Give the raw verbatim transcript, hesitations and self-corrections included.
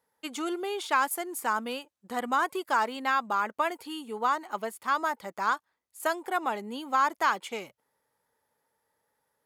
જુલમી શાસન સામે ધર્માધિકારીના બાળપણથી યુવાન અવસ્થામાં થતા સંક્રમણની વાર્તા છે.